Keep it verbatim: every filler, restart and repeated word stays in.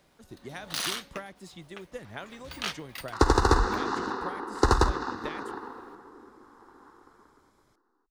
You have the joint practice, you do it then. How do you look at the joint practice? You have joint practice, that's